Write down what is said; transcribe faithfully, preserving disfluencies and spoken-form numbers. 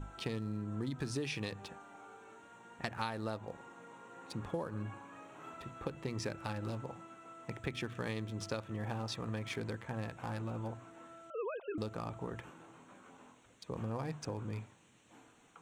can reposition it at eye level. It's important to put things at eye level. Like picture frames and stuff in your house, you want to make sure they're kind of at eye level. Look awkward. That's what my wife told me.